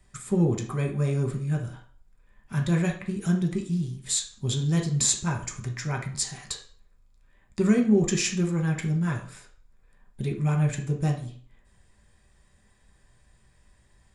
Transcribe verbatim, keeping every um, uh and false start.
forward a great way over the other, and directly under the eaves was a leaden spout with a dragon's head. The rainwater should have run out of the mouth, but it ran out of the belly.